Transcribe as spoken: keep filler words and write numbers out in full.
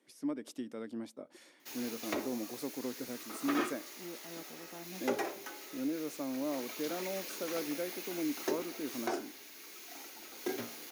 室まで来ていただきました米田さん、どうもご足労いただきすみません。ありがとうございます。米田さんはお寺の大きさが時代とともに変わるという話